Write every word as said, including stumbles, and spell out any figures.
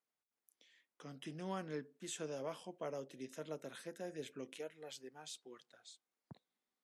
Continúa en el piso de abajo para utilizar la tarjeta y desbloquear las demás puertas.